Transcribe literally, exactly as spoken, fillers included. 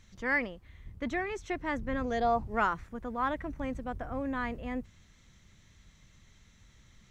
journey. The Journeys trip has been a little rough, with a lot of complaints about the oh nine and